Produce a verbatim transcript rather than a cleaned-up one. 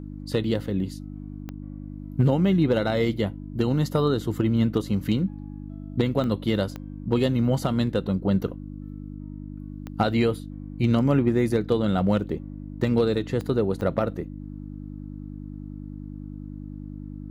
sería feliz. ¿No me librará ella de un estado de sufrimiento sin fin? Ven cuando quieras, voy animosamente a tu encuentro. Adiós, y no me olvidéis del todo en la muerte. Tengo derecho a esto de vuestra parte.